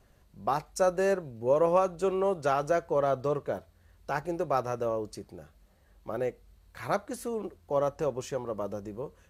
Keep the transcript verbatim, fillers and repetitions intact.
বাচ্চাদের বড় হওয়ার জন্য যা যা করা দরকার তা কিন্তু বাধা দেওয়া উচিত না। মানে খারাপ কিছু করাতে অবশ্যই আমরা বাধা দিব,